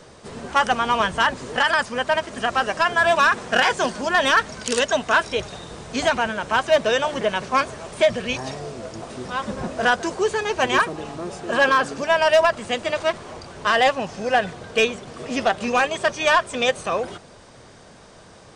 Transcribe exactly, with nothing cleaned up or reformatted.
Faza manao an'izany raha nahazo vola tany fitondram-panjakana nareo a raisy ny volany a dia hoentiny basy dia izy ambanana basy hoe andao ianao mody ana France Cédric raha toa kosa nefany a raha nahazo vola nareo a dia izay ny tenako hoe alaivo ny volany dia ivadio any satria tsy mety izao